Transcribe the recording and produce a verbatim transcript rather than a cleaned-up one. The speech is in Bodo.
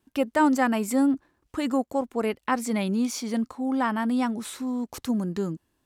केटडाउन जानायजों फैगौ कर्प'रेट आर्जिनायनि सिजनखौ लानानै आं उसु खुथु मोनदों।